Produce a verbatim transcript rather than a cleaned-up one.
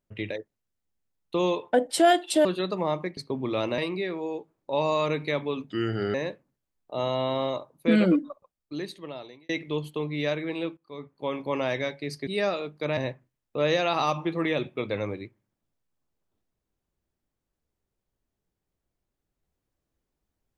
Type. तो अच्छा अच्छा। सोच रहा था वहां पे किसको बुलाना आएंगे वो, और क्या बोलते हैं, आ, फिर हम्म। लिस्ट बना लेंगे एक दोस्तों की यार, कि मतलब कौन कौन आएगा, किस किस किया करा है। तो यार आप भी थोड़ी हेल्प कर देना मेरी।